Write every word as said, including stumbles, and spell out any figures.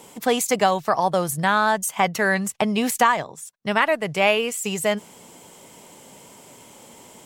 place to go for all those nods, head turns, and new styles. No matter the day, season,